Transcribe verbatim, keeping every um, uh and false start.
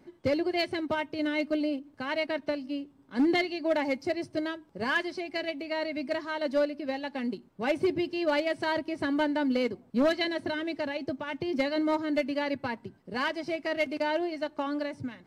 Telugu Desam party నాయకుల్ని కార్యకర్తలకి అందరికీ కూడా హెచ్చరిస్తున్నాం. రాజశేఖర్ రెడ్డి గారి విగ్రహాల జోలికి వెళ్ళకండి. వైసీపీకి వైఎస్ఆర్ కి సంబంధం లేదు. యువజన శ్రామిక రైతు పార్టీ జగన్మోహన్ రెడ్డి గారి పార్టీ. రాజశేఖర్ రెడ్డి గారు ఈజ్ అ కాంగ్రెస్ మ్యాన్.